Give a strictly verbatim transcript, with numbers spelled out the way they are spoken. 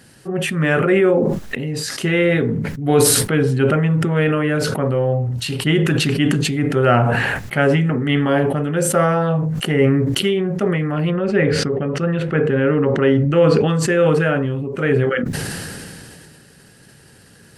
Mucho me río es que vos, pues yo también tuve novias cuando chiquito, chiquito, chiquito, o sea, casi no, mi madre, cuando uno estaba que en quinto, me imagino sexto, ¿cuántos años puede tener uno? Por ahí dos, once, doce años o trece, bueno.